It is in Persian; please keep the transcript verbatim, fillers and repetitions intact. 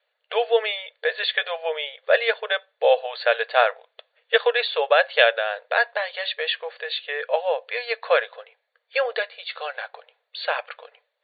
دومی، پزشک دومی ولی یه خورده باحوصله‌تر بود. یه خورده صحبت کردن، بعد برگشت بهش گفتش که آقا بیا یه کاری کنیم. یه مدت هیچ کار نکنیم. صبر کنیم.